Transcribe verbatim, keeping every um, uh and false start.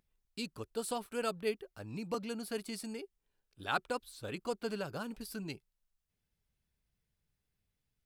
ఈ కొత్త software update అన్ని బగ్లను సరిచేసింది. ల్యాప్టాప్ సరికొత్తది లాగా అనిపిస్తుంది!